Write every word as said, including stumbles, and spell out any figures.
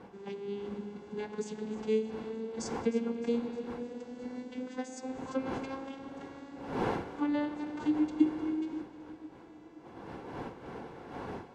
La possibilité de se développer d'une façon remarquable pour l'œuvre individuelle.